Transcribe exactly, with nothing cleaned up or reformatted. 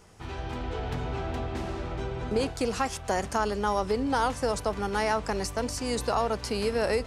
Mikil hætta er talin á að vinna alþjóðastofnana í Afganistan síðustu áratugi við að auka